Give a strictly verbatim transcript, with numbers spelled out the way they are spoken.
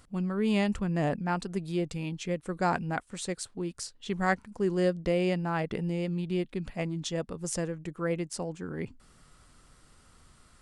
When Marie Antoinette mounted the guillotine, she had forgotten that for six weeks she practically lived day and night in the immediate companionship of a set of degraded soldiery.